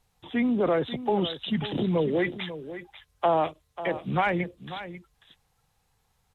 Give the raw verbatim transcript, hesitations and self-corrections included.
thing that I suppose keeps him awake uh, at night